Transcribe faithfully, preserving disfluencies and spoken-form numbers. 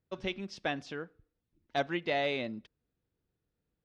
taking Spencer every day and